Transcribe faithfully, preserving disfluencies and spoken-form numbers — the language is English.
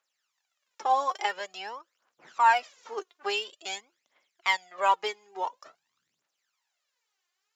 Toll Avenue, Five Footway Inn, and Robin Walk.